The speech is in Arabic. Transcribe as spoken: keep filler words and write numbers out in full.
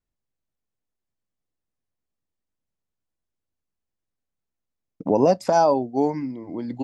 والله دفاع وجون، والجون